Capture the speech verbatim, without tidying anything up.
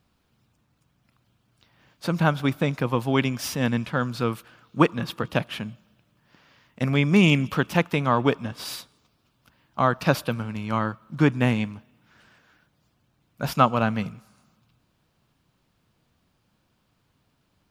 Sometimes we think of avoiding sin in terms of witness protection. And we mean protecting our witness, our testimony, our good name. That's not what I mean.